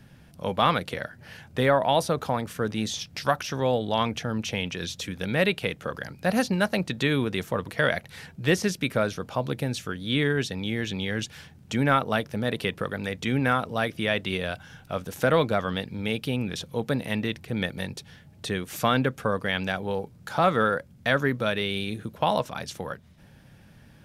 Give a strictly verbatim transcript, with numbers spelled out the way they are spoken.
Obamacare. They are also calling for these structural long-term changes to the Medicaid program. That has nothing to do with the Affordable Care Act. This is because Republicans for years and years and years do not like the Medicaid program. They do not like the idea of the federal government making this open-ended commitment to fund a program that will cover everybody who qualifies for it.